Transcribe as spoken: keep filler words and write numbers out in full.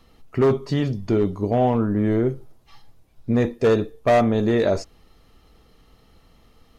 Clotilde de Grandlieu n'est-elle pas mêlée à ça?